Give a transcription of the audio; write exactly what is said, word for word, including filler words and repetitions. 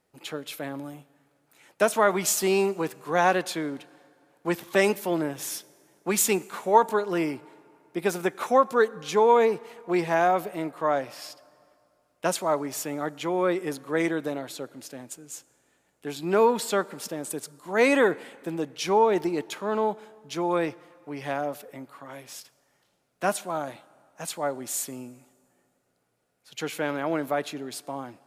church family. That's why we sing with gratitude, with thankfulness. We sing corporately because of the corporate joy we have in Christ. That's why we sing. Our joy is greater than our circumstances. There's no circumstance that's greater than the joy, the eternal joy we have in Christ. That's why, that's why we sing. So church family, I want to invite you to respond.